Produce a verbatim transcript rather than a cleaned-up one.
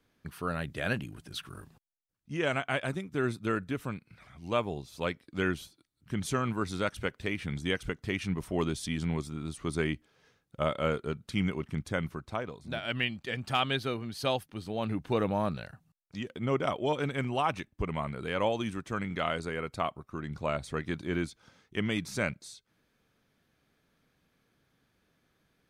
for an identity with this group. Yeah, and I, I think there's there are different levels. Like there's concern versus expectations. The expectation before this season was that this was a uh, a, a team that would contend for titles. No, I mean, and Tom Izzo himself was the one who put him on there. Yeah, no doubt. Well, and, and logic put him on there. They had all these returning guys. They had a top recruiting class. Right? It, it is. It made sense.